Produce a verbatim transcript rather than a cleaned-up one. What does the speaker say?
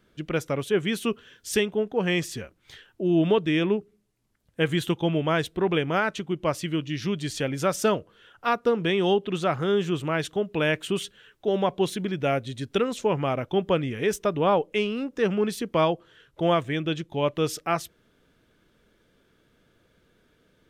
de prestar o serviço sem concorrência. O modelo é visto como mais problemático e passível de judicialização. Há também outros arranjos mais complexos, como a possibilidade de transformar a companhia estadual em intermunicipal com a venda de cotas às